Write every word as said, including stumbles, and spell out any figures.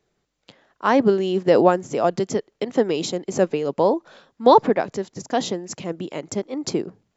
I believe that once the audited information is available more productive discussions can be entered into